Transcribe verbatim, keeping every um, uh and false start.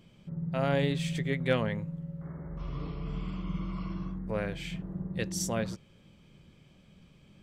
I should get going. Flash. It slices.